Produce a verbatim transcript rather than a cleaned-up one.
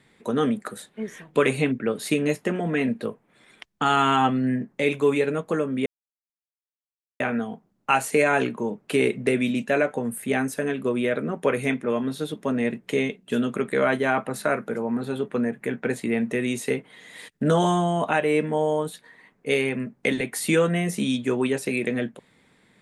económicos. Por Exacto. ejemplo, si en este momento am, el gobierno colombiano hace algo que debilita la confianza en el gobierno, por ejemplo, vamos a suponer que, yo no creo que vaya a pasar, pero vamos a suponer que el presidente dice, no haremos em, elecciones y yo voy a seguir en el poder.